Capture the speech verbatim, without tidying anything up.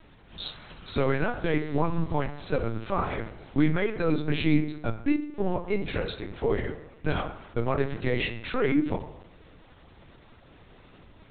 So in update one point seven five, we made those machines a bit more interesting for you. Now, the modification tree for